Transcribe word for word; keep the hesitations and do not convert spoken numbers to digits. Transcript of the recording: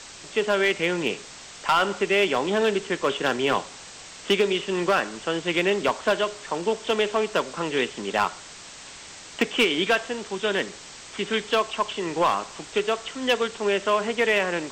국제사회의 대응이 다음 세대에 영향을 미칠 것이라며 지금 이 순간 전 세계는 역사적 변곡점에 서 있다고 강조했습니다. 특히 이 같은 도전은 기술적 혁신과 국제적 협력을 통해서 해결해야 하는